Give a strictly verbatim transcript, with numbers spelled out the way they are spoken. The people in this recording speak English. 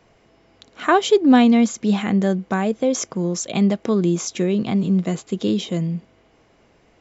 How should minors be handled by their schools and the police during an investigation?